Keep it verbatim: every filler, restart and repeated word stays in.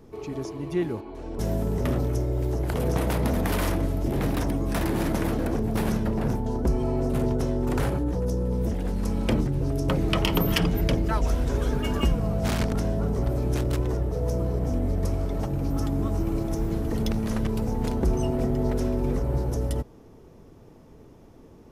через неделю.